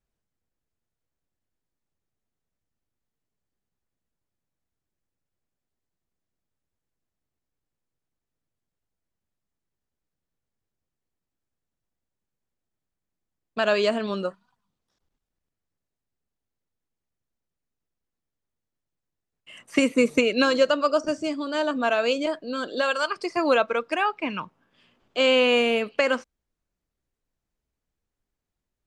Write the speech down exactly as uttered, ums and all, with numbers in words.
Maravillas del mundo. Sí, sí, sí. No, yo tampoco sé si es una de las maravillas. No, la verdad no estoy segura, pero creo que no. Eh, pero